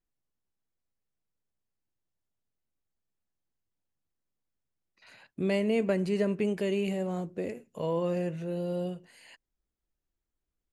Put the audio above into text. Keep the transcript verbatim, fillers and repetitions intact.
मैंने bungee jumping करी है वहाँ पे। और